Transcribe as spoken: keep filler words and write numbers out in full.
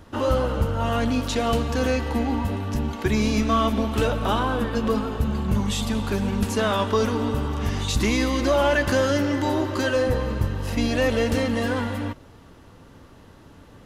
Anii ce-au trecut, prima buclă albă, nu știu când ți-a apărut. Știu doar că în bucle firele de neam